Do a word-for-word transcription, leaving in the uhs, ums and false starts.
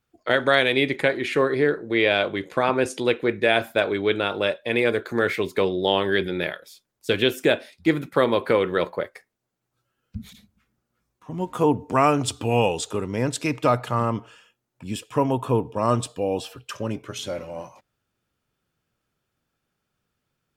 All right, Brian, I need to cut you short here. We uh, we promised Liquid Death that we would not let any other commercials go longer than theirs. So just uh, give the promo code real quick. Promo code Bronze Balls. Go to manscaped dot com. Use promo code Bronze Balls for twenty percent off.